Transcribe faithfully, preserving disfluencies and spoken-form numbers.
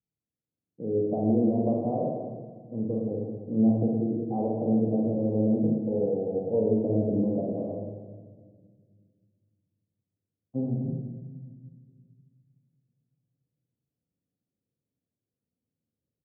Eh, también me ha pasado, entonces no sé si a vos también te pasó en algún momento o, o directamente nunca te pasó. Ujú.